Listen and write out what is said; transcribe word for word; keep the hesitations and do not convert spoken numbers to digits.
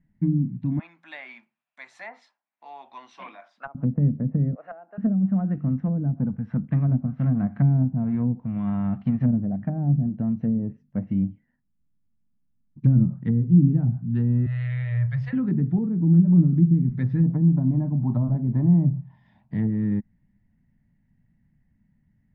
¿Tu main play, P Cs o consolas? No, P C, P C. O sea, antes era mucho más de consola, pero pues tengo la consola en la casa, vivo como a quince horas de la casa, entonces, pues sí. Claro, eh, y mira, de P C lo que te puedo recomendar, bueno, viste que P C depende también de la computadora que tenés. eh,